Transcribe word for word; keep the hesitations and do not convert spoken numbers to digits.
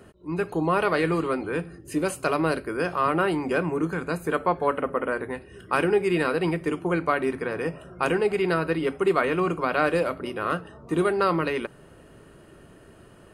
இந்த குமார வயலூர் வந்து சிவஸ்தலமா இருக்குது. ஆனா இங்க முருகர் தான் சிறப்பா போற்றப்படுறாருங்க. அருணகிரிநாதர் இங்க திருப்புகழ் பாடி இருக்கிறாரு. அருணகிரிநாதர் எப்படி வயலூருக்கு வராரு அப்படின்னா, திருவண்ணாமலையில